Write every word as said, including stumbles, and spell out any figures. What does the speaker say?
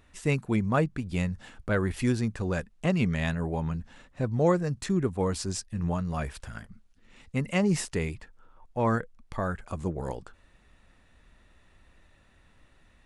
I think we might begin by refusing to let any man or woman have more than two divorces in one lifetime, in any state or part of the world.